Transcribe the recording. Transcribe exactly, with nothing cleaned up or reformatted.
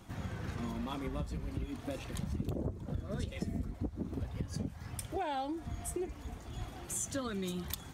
Oh, Mommy loves it when you eat vegetables. Oh, yeah. But yes. Well, it's still in me.